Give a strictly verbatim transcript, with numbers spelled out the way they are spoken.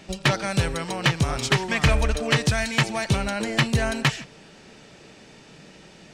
Jack and every money man. Make love with the coolie Chinese, white man and Indian.